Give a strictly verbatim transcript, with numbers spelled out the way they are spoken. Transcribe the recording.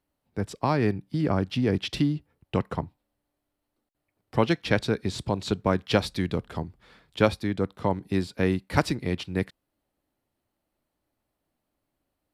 That's I N E I G H T dot com. Project Chatter is sponsored by Just Do dot com. Just Do dot com is a cutting-edge next